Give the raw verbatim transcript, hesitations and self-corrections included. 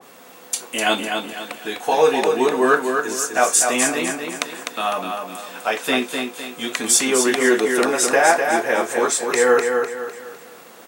And the quality of the woodwork is outstanding. Um, I think you can see over here the thermostat. You have forced air